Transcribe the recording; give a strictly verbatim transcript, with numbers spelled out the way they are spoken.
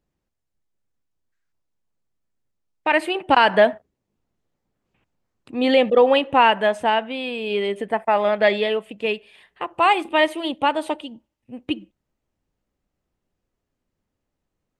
Parece uma empada. Me lembrou uma empada, sabe? Você tá falando aí, aí eu fiquei, rapaz, parece uma empada, só que. pi-